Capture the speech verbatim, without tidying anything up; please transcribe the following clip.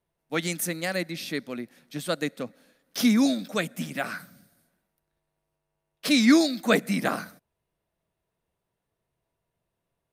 Voglio insegnare ai discepoli. Gesù ha detto, chiunque dirà. Chiunque dirà.